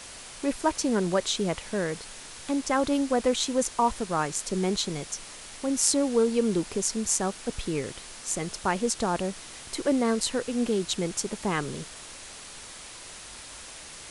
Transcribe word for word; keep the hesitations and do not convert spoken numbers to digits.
reflecting on what she had heard, and doubting whether she was authorized to mention it, when Sir William Lucas himself appeared, sent by his daughter to announce her engagement to the family.